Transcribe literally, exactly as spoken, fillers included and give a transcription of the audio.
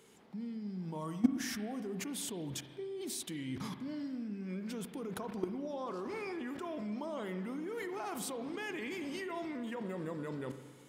Mmm, are you sure they're just so tasty? Mmm, just put a couple in water. Mmm, you don't mind, do you? You have so many. Yum, yum, yum, yum, yum, yum.